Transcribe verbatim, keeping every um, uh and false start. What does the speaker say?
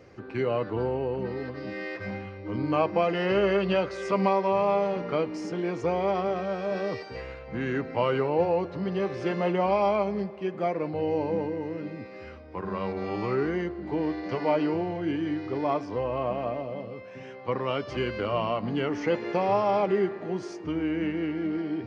Яркий огонь, на поленях смола, как слеза, и поет мне в землянке гармонь про улыбку твою и глаза. Про тебя мне шептали кусты,